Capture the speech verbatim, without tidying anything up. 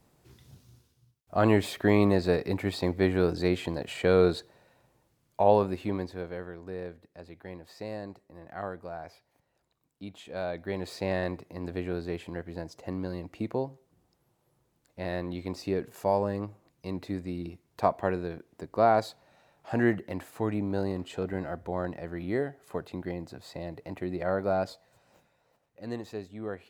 On your screen is an interesting visualization that shows all of the humans who have ever lived as a grain of sand in an hourglass. Each uh, grain of sand in the visualization represents ten million people, and you can see it falling into the top part of the, the glass. one hundred forty million children are born every year. fourteen grains of sand enter the hourglass. And then it says, you are